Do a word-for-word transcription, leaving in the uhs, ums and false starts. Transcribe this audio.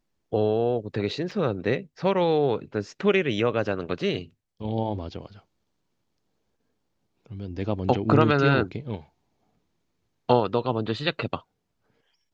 어, 그거 되게 신선한데? 서로 일단 스토리를 이어가자는 거지? 어, 맞아, 맞아. 그러면 내가 어, 먼저 운을 그러면은, 띄워볼게. 어. 어, 너가 먼저 시작해봐.